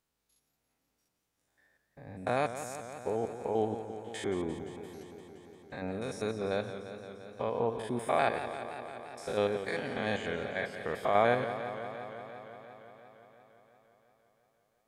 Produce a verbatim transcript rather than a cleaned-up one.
And that's zero zero two. And this is a zero zero two five. So if you measure x per five,